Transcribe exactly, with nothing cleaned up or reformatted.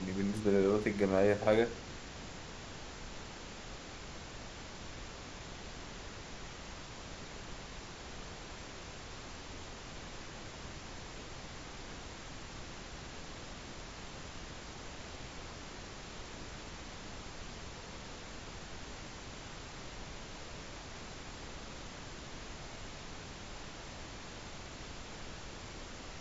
يعني بالنسبة للرياضات الجماعية في حاجة.